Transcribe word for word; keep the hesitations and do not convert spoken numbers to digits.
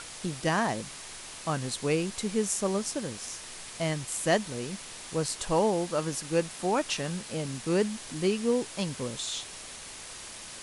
He died on his way to his solicitors, and Sedley was told of his good fortune in good legal English.